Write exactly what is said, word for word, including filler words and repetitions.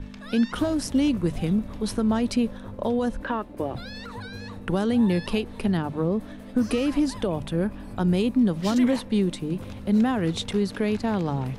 In close league with him was the mighty Oweth Cogwa, dwelling near Cape Canaveral, who gave his daughter, a maiden of wondrous beauty, in marriage to his great ally.